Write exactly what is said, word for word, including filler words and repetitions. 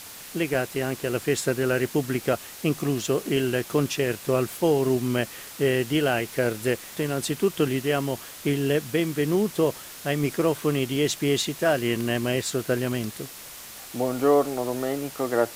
legati anche alla Festa della Repubblica, incluso il concerto al Forum eh, di Leichhardt. Innanzitutto gli diamo il benvenuto ai microfoni di S B S Italian, maestro Tagliamento. Buongiorno Domenico, grazie